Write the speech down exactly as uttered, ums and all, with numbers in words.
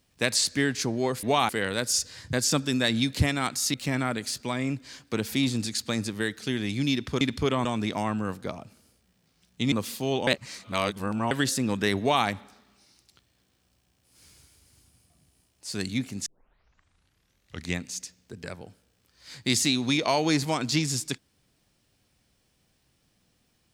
That's spiritual warfare. That's, that's something that you cannot see, cannot explain, but Ephesians explains it very clearly. You need to put, need to put on, on the armor of God. You need the full armor every single day. Why? So that you can stand against the devil. You see, we always want Jesus to